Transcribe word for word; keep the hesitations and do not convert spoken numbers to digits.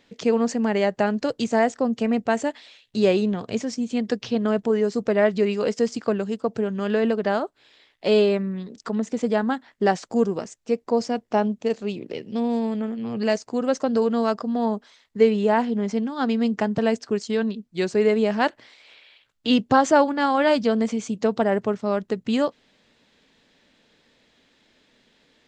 que uno se marea tanto y sabes con qué me pasa y ahí no, eso sí siento que no he podido superar, yo digo, esto es psicológico, pero no lo he logrado. Em, ¿cómo es que se llama? Las curvas, qué cosa tan terrible. No, no, no, no, las curvas cuando uno va como de viaje, no dice, no, a mí me encanta la excursión y yo soy de viajar y pasa una hora y yo necesito parar, por favor, te pido